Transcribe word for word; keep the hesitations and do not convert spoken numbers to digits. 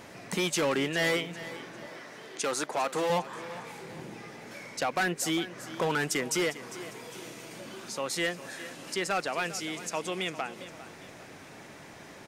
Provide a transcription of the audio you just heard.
T 九十 A 九十垮脱，搅拌机功能简介。首先介绍搅拌机操作面板。